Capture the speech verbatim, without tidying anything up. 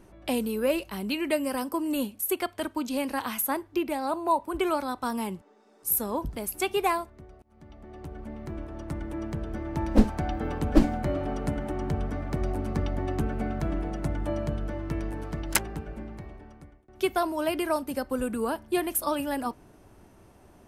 Anyway, Andin udah ngerangkum nih sikap terpuji Hendra Ahsan di dalam maupun di luar lapangan. So, let's check it out. Kita mulai di round tiga puluh dua Yonex All England Open.